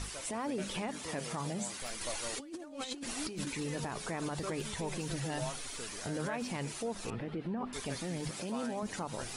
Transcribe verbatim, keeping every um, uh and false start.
Sally kept her promise, even if she did dream about Grandmother Great talking to her, and the right-hand forefinger did not get her into any more trouble.